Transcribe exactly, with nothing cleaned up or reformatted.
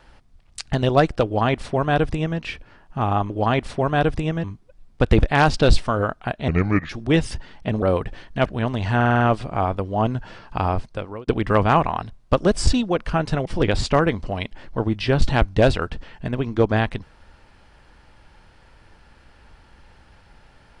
and they like the wide format of the image, um, wide format of the image, but they've asked us for uh, an, an image width and road. Now we only have uh, the one, uh, the road that we drove out on, but let's see what content, hopefully a starting point where we just have desert, and then we can go back and